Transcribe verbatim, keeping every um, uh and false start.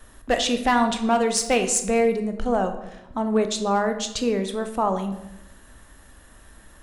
But she found her mother's face buried in the pillow, on which large tears were falling.